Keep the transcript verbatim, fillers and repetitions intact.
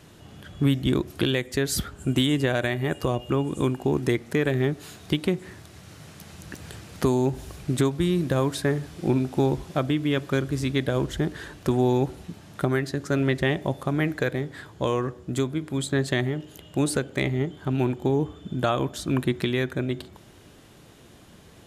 Video के lectures दिए जा रहे हैं, तो आप लोग उनको देखते रहें, ठीक है। तो जो भी डाउट्स हैं उनको, अभी भी अगर किसी के डाउट्स हैं तो वो कमेंट सेक्शन में जाएं और कमेंट करें, और जो भी पूछना चाहें पूछ सकते हैं, हम उनको डाउट्स उनके क्लियर करने की